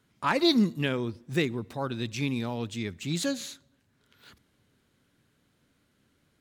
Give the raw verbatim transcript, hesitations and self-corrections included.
I didn't know they were part of the genealogy of Jesus.